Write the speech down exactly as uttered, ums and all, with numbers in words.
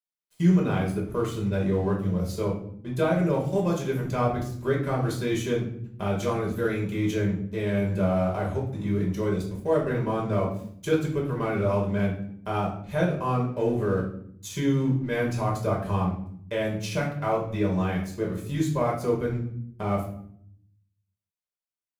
humanize the person that you're working with. So we dive into a whole bunch of different topics. Great conversation. Uh, John is very engaging, and uh, I hope that you enjoy this. Before I bring him on, though, just a quick reminder to all the men, uh, head on over to man talks dot com and check out the Alliance. We have a few spots open uh,